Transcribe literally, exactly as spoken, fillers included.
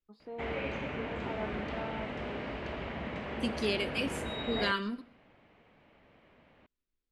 No sé, si quieres jugar un rato. Si quieres, jugamos.